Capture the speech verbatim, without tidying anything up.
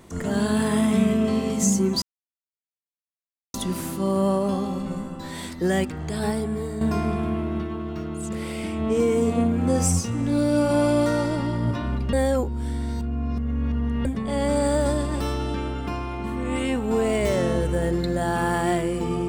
Sky seems to fall like diamonds in the snow. Now everywhere the light